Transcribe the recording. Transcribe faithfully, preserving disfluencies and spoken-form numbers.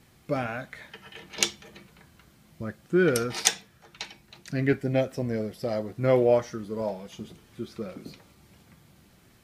back like this and get the nuts on the other side with no washers at all. It's just, just those.